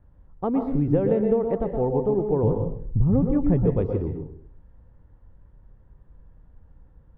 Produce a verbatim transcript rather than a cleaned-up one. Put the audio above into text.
আমি ছুইজাৰলেণ্ডৰ এটা পৰ্বতৰ ওপৰত ভাৰতীয় খাদ্য পাইছিলোঁ।